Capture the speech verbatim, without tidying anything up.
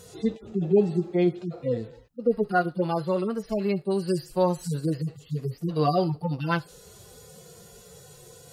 título deles, o que é esse papel. O deputado Tomás Holanda salientou os esforços do Executivo Estadual no combate